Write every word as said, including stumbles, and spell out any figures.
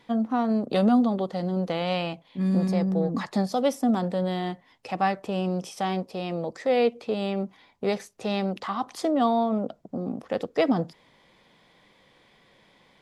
한 열 명 정도 되는데, 이제 뭐 음, 같은 서비스 만드는 개발팀, 디자인팀, 뭐 큐에이팀, 유엑스팀 다 합치면, 음, 그래도 꽤 많죠.